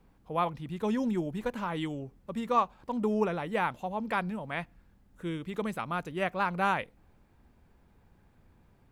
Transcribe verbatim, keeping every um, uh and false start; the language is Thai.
เพราะว่าบางทีพี่ก็ยุ่งอยู่พี่ก็ถ่ายอยู่แล้วพี่ก็ต้องดูหลายๆอย่างพร้อมๆกันนึกออกไหมคือพี่ก็ไม่สามารถจะแยกร่างได้